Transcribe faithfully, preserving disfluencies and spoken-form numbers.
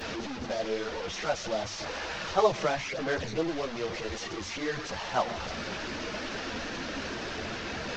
eat better, or stress less, HelloFresh, America's number one meal kit, is here to help.